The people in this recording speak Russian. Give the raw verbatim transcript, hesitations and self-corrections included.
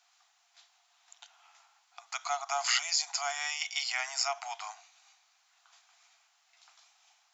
Да когда в жизни твоей и я не забуду.